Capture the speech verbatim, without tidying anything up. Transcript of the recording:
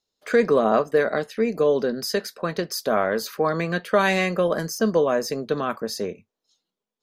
Triglav, there are three golden six-pointed stars forming a triangle and symbolizing democracy.